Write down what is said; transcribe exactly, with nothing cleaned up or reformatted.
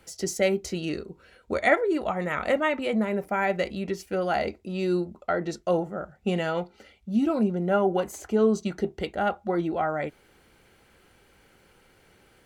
to say to you, wherever you are now, it might be a nine to five that you just feel like you are just over, you know, you don't even know what skills you could pick up where you are right